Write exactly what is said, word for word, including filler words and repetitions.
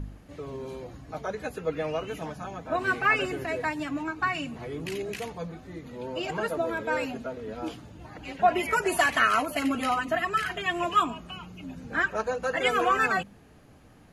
Tuh, nah tadi kan sebagian warga sama-sama tadi. Mau ngapain? Saya tanya, mau ngapain? Nah ini, ini kan pabrik Vigo. Iya, terus mau ngapain? Kok Bisko bisa tahu saya mau diwawancara? Emang ada yang ngomong? Hah? Nah, kan ada yang ngomong apa?